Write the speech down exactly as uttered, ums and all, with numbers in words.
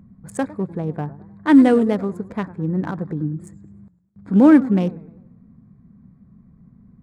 subtle flavour, and lower levels of caffeine than other beans. For more information,